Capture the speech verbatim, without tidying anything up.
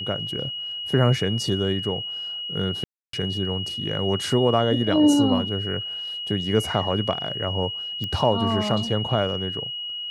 感觉，非常神奇的一种，嗯，非常神奇的一种体验。我吃过大概一两次嘛，就是就一个菜好几百，然后一套就是上千块的那种。